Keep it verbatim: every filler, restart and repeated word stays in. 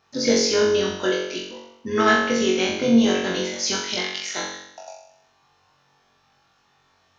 asociación ni un colectivo. No hay presidente ni organización jerarquizada.